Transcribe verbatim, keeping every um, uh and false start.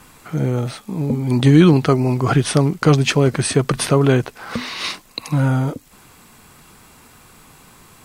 индивидуум, так будем говорить, сам, каждый человек из себя представляет